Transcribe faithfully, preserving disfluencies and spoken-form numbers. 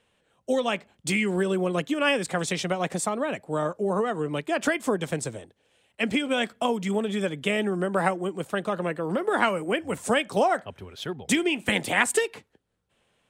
Or like, do you really want, like you and I had this conversation about like Hassan Reddick or, or whoever. I'm like, yeah, trade for a defensive end. And people be like, oh, do you want to do that again? Remember how it went with Frank Clark? I'm like, remember how it went with Frank Clark? Up to a Super Bowl. Do you mean fantastic?